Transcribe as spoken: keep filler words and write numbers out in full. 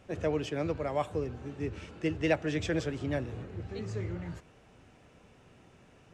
Está evolucionando por abajo de, de, de, de las proyecciones originales. Usted dice que un